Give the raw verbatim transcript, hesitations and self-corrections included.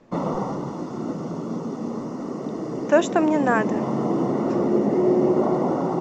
то что мне надо